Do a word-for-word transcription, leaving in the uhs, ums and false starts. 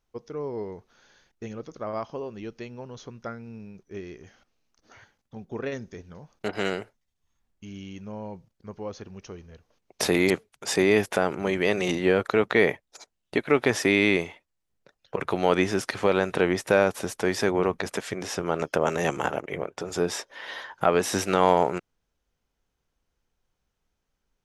otro, en el otro trabajo donde yo tengo no son tan eh, concurrentes, ¿no? Ujú. Y no, no puedo hacer mucho dinero. Sí, sí, está muy bien y yo creo que, yo creo que sí, por como dices que fue la entrevista, estoy seguro que este fin de semana te van a llamar, amigo. Entonces, a veces no.